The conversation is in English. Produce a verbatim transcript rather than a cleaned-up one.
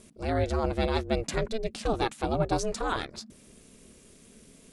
Larry Donovan, I've been tempted to kill that fellow a dozen times.